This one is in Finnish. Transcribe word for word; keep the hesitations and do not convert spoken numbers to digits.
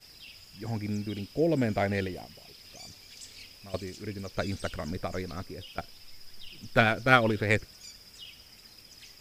johonkin yli kolmeen tai neljään paikkaan. Mä otin, yritin ottaa Instagram-tarinaakin, että tää, tää oli se hetki.